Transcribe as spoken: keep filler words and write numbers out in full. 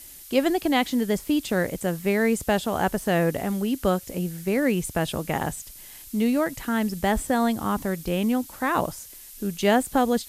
Given the connection to this feature, it's a very special episode, and we booked a very special guest, New York Times bestselling author Daniel Kraus, who just published